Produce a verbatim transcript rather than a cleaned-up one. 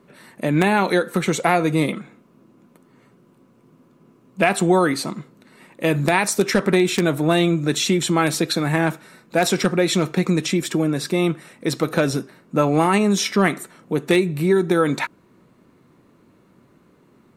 And now Eric Fisher's out of the game. That's worrisome. And that's the trepidation of laying the Chiefs minus six and a half. That's the trepidation of picking the Chiefs to win this game, is because the Lions' strength, what they geared their entire